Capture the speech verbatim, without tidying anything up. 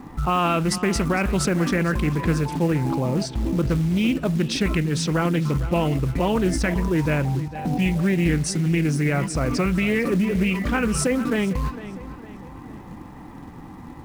uh, the space of Radical Sandwich Anarchy because it's fully enclosed. But the meat of the chicken is surrounding the bone. The bone is technically then the ingredients and the meat is the outside. So it'd be, it'd be kind of the same thing.